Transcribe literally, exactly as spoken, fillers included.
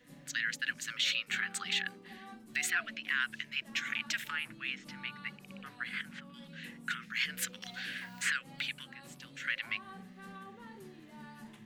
Translators that it was a machine translation. They sat with the app and they tried to find ways to make the comprehensible comprehensible so people could still try to make